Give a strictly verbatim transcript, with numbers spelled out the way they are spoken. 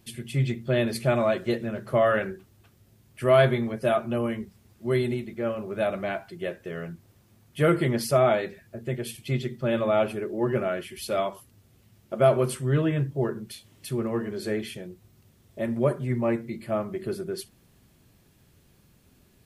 strategic plan is kind of like getting in a car and driving without knowing where you need to go and without a map to get there. And joking aside, I think a strategic plan allows you to organize yourself about what's really important to an organization and what you might become because of this